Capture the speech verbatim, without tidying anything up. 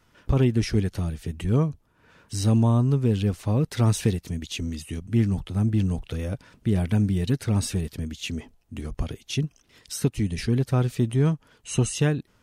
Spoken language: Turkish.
Parayı da şöyle tarif ediyor. Zamanı ve refahı transfer etme biçimimiz diyor. Bir noktadan bir noktaya, bir yerden bir yere transfer etme biçimi diyor para için. Statüyü de şöyle tarif ediyor. Sosyal